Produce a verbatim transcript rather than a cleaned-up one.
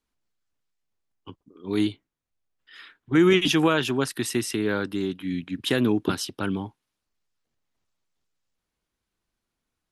Oui. Oui, oui, je vois, je vois ce que c'est. C'est euh, des, du, du piano principalement.